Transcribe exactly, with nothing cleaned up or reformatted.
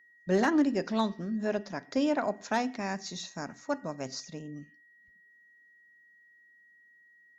Belangrike klanten wurde traktearre op frijkaartsjes foar fuotbalwedstriden.